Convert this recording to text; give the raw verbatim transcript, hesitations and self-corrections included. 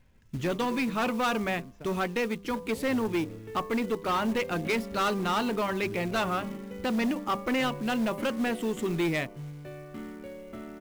ਜਦੋਂ ਵੀ ਹਰ ਵਾਰ ਮੈਂ ਤੁਹਾਡੇ ਵਿੱਚੋਂ ਕਿਸੇ ਨੂੰ ਵੀ ਆਪਣੀ ਦੁਕਾਨ ਦੇ ਅੱਗੇ ਸਟਾਲ ਨਾ ਲਗਾਉਣ ਲਈ ਕਹਿੰਦਾ ਹਾਂ ਤਾਂ ਮੈਨੂੰ ਆਪਣੇ ਆਪ ਨਾਲ ਨਫ਼ਰਤ ਮਹਿਸੂਸ ਹੁੰਦੀ ਹੈ।